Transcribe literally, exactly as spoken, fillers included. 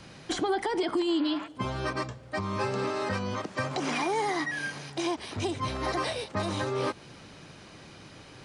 Молока для Куїні.